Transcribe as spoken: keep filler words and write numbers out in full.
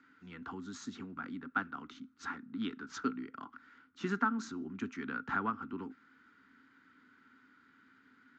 年投资四千五百亿的半导体产业的策略啊。其实当时我们就觉得台湾很多的